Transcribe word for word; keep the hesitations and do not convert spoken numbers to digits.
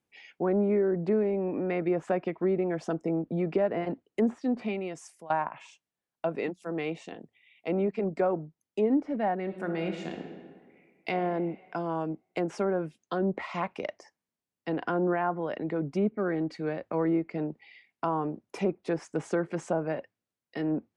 When you're doing maybe a psychic reading or something, you get an instantaneous flash of information, and you can go into that information and um, and sort of unpack it and unravel it and go deeper into it, or you can um, take just the surface of it and